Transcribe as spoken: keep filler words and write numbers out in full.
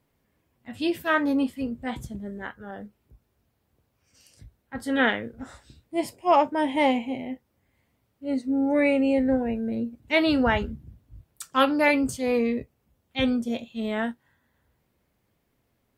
Have you found anything better than that though? I don't know. This part of my hair here is really annoying me. Anyway, I'm going to end it here.